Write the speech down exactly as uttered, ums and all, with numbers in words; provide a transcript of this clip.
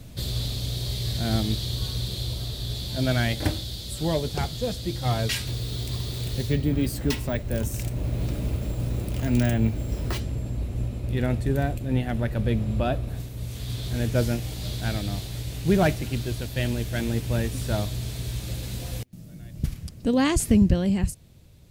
Um, and then I swirl the top just because if you do these scoops like this and then you don't do that, then you have like a big butt and it doesn't, I don't know. We like to keep this a family-friendly place, so. The last thing Billy has